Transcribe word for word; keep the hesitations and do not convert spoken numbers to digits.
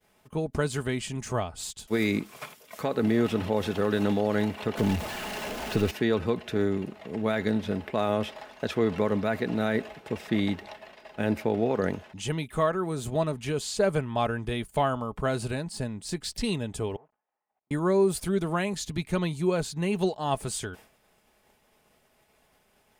Preservation Trust. We caught the mules and horses early in the morning, took them to the field, hooked to wagons and plows. That's where we brought them back at night for feed and for watering. Jimmy Carter was one of just seven modern-day farmer presidents, and sixteen in total. He rose through the ranks to become a U S naval officer.